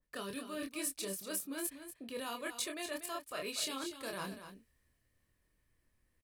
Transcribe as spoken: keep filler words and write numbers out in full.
کارٕبار کس جذبس منٛز گراوٹ چھ مےٚ رژھاہ پریشان کران۔